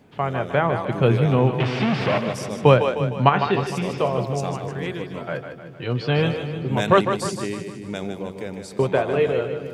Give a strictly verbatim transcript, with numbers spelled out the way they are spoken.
Find that balance because, you know, it's seesaw. But my shit seesaw is more my creative side. You know what I'm saying? It's my personal. With that later.